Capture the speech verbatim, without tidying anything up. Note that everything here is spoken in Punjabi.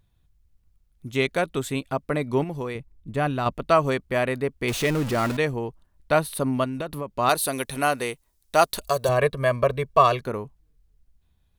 ਜੇਕਰ ਤੁਸੀਂ ਆਪਣੇ ਗੁੰਮ ਹੋਏ ਜਾਂ ਲਾਪਤਾ ਹੋਏ ਪਿਆਰੇ ਦੇ ਪੇਸ਼ੇ ਨੂੰ ਜਾਣਦੇ ਹੋ, ਤਾਂ ਸਬੰਧਤ ਵਪਾਰ ਸੰਗਠਨਾਂ ਦੇ ਤੱਥ ਅਧਾਰਿਤ ਮੈਂਬਰ ਦੀ ਭਾਲ ਕਰੋ।